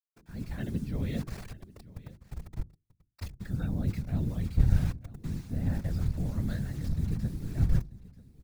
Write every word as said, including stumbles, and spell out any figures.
I kind of enjoy it. Kind of enjoy it because I like I like that as a forum, and I just think it's a never